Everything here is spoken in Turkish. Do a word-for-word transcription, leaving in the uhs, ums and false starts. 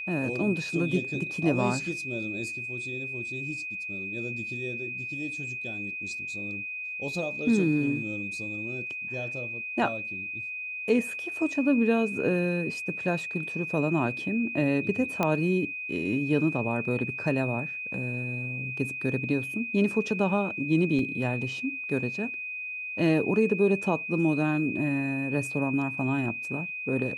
Evet, onun Onun dışında çok dik, yakın Dikili ama hiç var. gitmedim. Eski Foça, yeni Foça'ya hiç gitmedim. Ya da Dikili'ye de Dikili'ye çocukken gitmiştim sanırım. O tarafları çok Hmm. bilmiyorum sanırım. Evet, diğer tarafa daha Ya hakim. eski Foça'da biraz e, işte plaj kültürü falan hakim. E, bir de tarihi e, yanı da var. Böyle bir kale var. E, gezip görebiliyorsun. Yeni Foça daha yeni bir yerleşim görece. E, orayı da böyle tatlı modern e, restoranlar falan yaptılar. Böyle